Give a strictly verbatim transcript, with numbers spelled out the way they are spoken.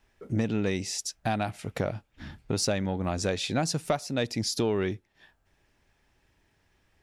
Middle East and Africa for the same organization. That's a fascinating story.